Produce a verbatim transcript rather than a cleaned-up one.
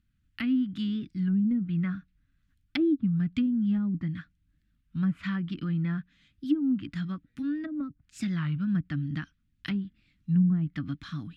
ꯑꯩꯒꯤ ꯂꯣꯏꯅꯕꯤꯅ ꯑꯩꯒꯤ ꯃꯇꯦꯡ ꯌꯥꯎꯗꯅ ꯃꯁꯥꯒꯤ ꯑꯣꯏꯅ ꯌꯨꯝꯒꯤ ꯊꯕꯛ ꯄꯨꯝꯅꯃꯛ ꯆꯂꯥꯏꯕ ꯃꯇꯝꯗ ꯑꯩ ꯅꯨꯡꯉꯥꯏꯇꯕ ꯐꯥꯎꯏ꯫